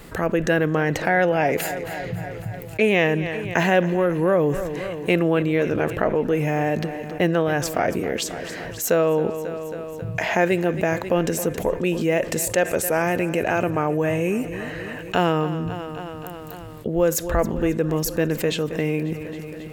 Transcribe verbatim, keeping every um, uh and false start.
probably done in my entire life. And I had more growth in one year than I've probably had in the last five years. So having a backbone to support me yet to step aside and get out of my way um, was probably the most beneficial thing